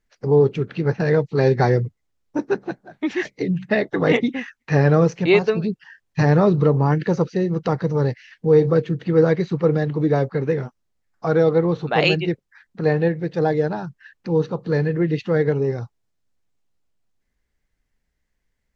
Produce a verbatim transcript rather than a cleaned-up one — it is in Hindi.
तो वो चुटकी बजाएगा, फ्लैश गायब. इनफैक्ट भाई थैनोस के ये पास, तुम क्योंकि थैनोस ब्रह्मांड का सबसे वो ताकतवर है, वो एक बार चुटकी बजा के सुपरमैन को भी गायब कर देगा. और अगर वो भाई सुपरमैन के प्लेनेट पे चला गया ना, तो उसका प्लेनेट भी डिस्ट्रॉय कर देगा.